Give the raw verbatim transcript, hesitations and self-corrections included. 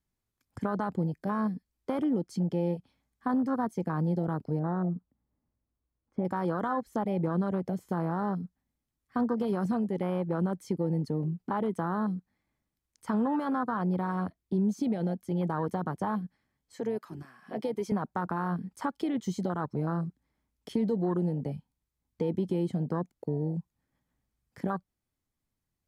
그러다 보니까 때를 놓친 게 한두 가지가 아니더라고요. 제가 열아홉 살에 면허를 떴어요. 한국의 여성들의 면허치고는 좀 빠르죠. 장롱면허가 아니라 임시면허증이 나오자마자 술을 거나하게 드신 아빠가 차 키를 주시더라고요. 길도 모르는데 내비게이션도 없고. 그렇게